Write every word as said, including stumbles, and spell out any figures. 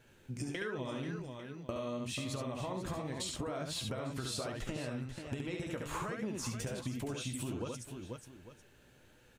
airline. Um, she's on the Hong Kong Express bound for Saipan. They may take a pregnancy test before she flew. What's